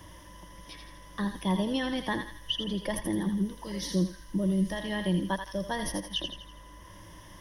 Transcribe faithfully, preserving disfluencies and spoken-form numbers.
Akademia honetan, zuri ikasten lagunduko dizun boluntarioaren bat topa dezakezu.